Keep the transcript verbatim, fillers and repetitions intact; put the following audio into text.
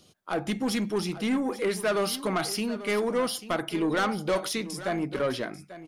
El tipus impositiu és de dos coma cinc euros per quilogram d'òxids de nitrogen.